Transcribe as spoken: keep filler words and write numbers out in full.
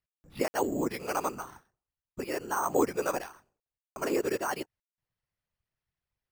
ഒരുങ്ങണമെന്ന നാം ഒരുങ്ങുന്നവനാ. നമ്മൾ ഏതൊരു കാര്യം